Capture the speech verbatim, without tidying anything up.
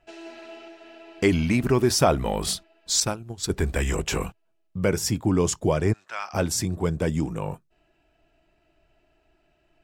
El libro de Salmos, Salmo setenta y ocho, versículos cuarenta al cincuenta y uno.